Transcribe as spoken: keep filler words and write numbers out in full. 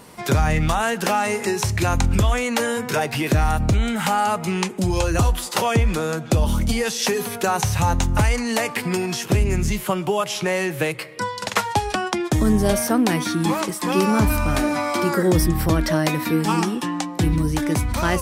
Drei mal drei ist glatt neune. Drei Piraten haben Urlaubsträume. Doch ihr Schiff, das hat ein Leck. Nun springen sie von Bord schnell weg. Unser Songarchiv ist GEMA-frei. Die großen Vorteile für Sie: die Musik ist preiswert.